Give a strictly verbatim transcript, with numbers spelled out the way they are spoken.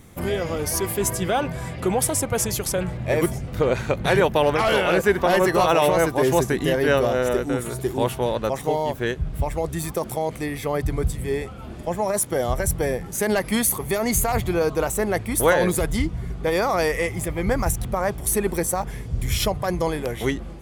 Ce festival, comment ça s'est passé sur scène? Écoute, allez, on parle en même temps. Ah, on essaie de parler en même temps. Alors, ouais, franchement, c'était hyper. Euh, c'était ouf, c'était franchement, ouf. on a franchement, trop kiffé. Franchement, dix-huit heures trente, les gens étaient motivés. Franchement, respect, hein, respect. Scène lacustre, vernissage de la, de la scène lacustre, ouais. On nous a dit d'ailleurs, et, et ils avaient même, à ce qui paraît, pour célébrer ça, du champagne dans les loges. Oui.